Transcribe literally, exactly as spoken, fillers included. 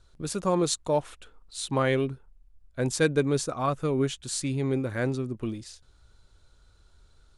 Mister Thomas coughed, smiled, and said that Mister Arthur wished to see him in the hands of the police.